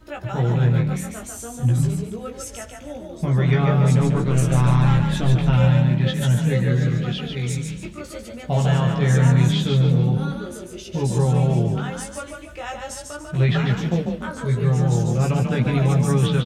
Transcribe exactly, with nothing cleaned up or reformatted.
When we're young, we know we're going to die sometime. We just kind of figure it'll just be on out there, and we assume we'll, we'll grow old. At least we hope we grow old. I don't think anyone grows up